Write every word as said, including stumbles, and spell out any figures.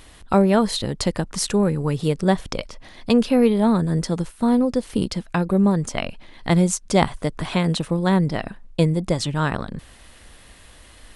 Ariosto took up the story where he had left it and carried it on until the final defeat of Agramonte and his death at the hands of Orlando in the desert island.